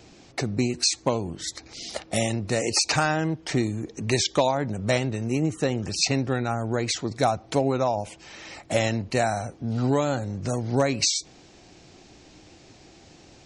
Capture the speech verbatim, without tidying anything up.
to be exposed. And uh, it's time to discard and abandon anything that's hindering our race with God. Throw it off and uh, run the race